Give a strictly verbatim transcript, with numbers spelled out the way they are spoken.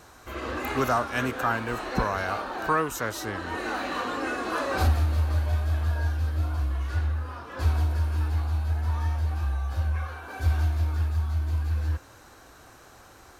without any kind of prior processing.